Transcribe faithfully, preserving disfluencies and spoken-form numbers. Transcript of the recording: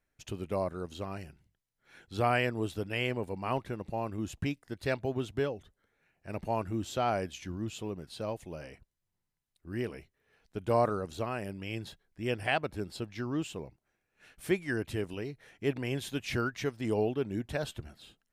to the daughter of Zion. Zion was the name of a mountain upon whose peak the temple was built, and upon whose sides Jerusalem itself lay. Really, the daughter of Zion means the inhabitants of Jerusalem. Figuratively, it means the church of the Old and New Testaments.